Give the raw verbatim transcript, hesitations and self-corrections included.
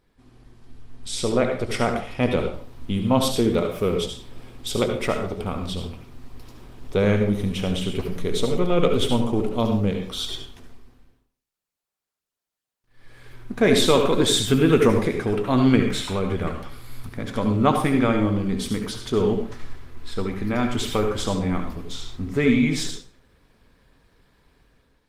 Select the track header. You must do that first. Select the track with the patterns on. Then we can change to a different kit. So I'm going to load up this one called Unmixed. Okay, so I've got this vanilla drum kit called Unmixed loaded up. Okay, it's got nothing going on in its mix at all, so we can now just focus on the outputs. And these